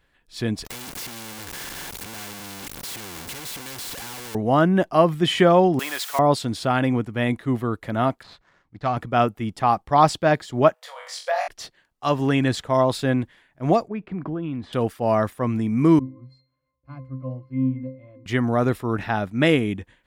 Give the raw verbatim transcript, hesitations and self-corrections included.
since eighteen ninety-two. In case you missed hour one of the show, Linus Karlsson signing with the Vancouver Canucks. We talk about the top prospects, what to expect of Linus Karlsson, and what we can glean so far from the moves Patrick Allvin and Jim Rutherford have made